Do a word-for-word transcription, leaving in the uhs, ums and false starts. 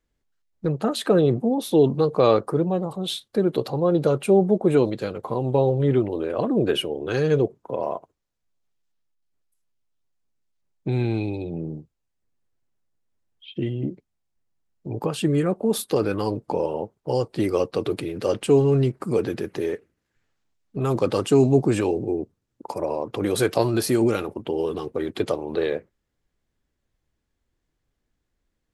でも確かに房総なんか車で走ってるとたまにダチョウ牧場みたいな看板を見るのであるんでしょうね、どっか。うーん。し、昔ミラコスタでなんかパーティーがあった時にダチョウの肉が出てて、なんかダチョウ牧場から取り寄せたんですよぐらいのことをなんか言ってたので、